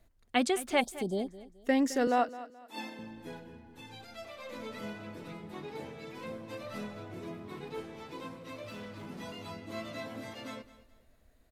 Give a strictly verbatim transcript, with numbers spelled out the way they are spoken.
I just texted it. Thanks a lot.